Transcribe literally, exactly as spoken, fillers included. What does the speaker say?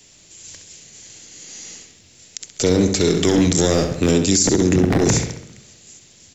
тнт дом два найди свою любовь